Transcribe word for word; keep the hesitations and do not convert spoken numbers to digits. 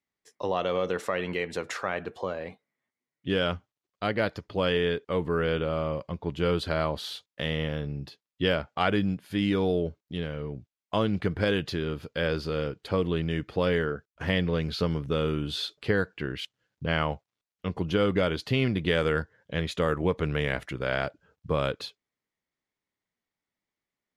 a lot of other fighting games I've tried to play. Yeah, I got to play it over at uh, Uncle Joe's house, and yeah, I didn't feel, you know, uncompetitive as a totally new player handling some of those characters. Now, Uncle Joe got his team together and he started whooping me after that, but